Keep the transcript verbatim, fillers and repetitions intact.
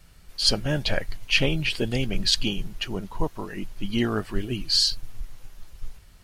Symantec changed the naming scheme to incorporate the year of release.